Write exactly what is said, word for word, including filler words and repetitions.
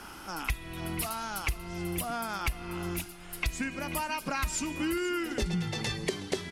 Ah, pá, pá. Se prepara pra subir.